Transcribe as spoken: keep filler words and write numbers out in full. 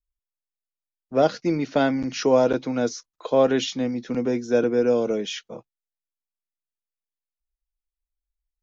وقتی میفهمین شوهرتون از کارش نمیتونه بگذره بره آرایشگاه